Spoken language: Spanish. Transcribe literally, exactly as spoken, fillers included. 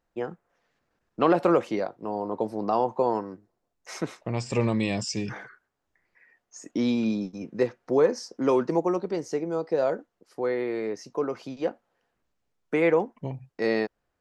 No la astrología, no, no confundamos con... Con astronomía, sí. Y después, lo último con lo que pensé que me iba a quedar fue psicología, pero Oh, eh,